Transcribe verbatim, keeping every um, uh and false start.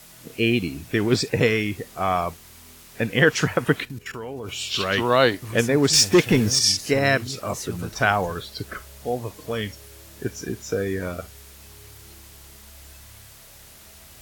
eighty, there was a uh, an air traffic controller strike, strike. and they were sticking scabs up in the towers to call the planes. It's it's a uh,